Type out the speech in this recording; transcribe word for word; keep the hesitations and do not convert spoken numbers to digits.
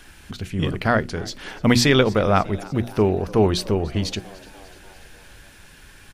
a few yeah. of the characters. And we see a little bit of that with, with Thor. Thor is Thor. He's just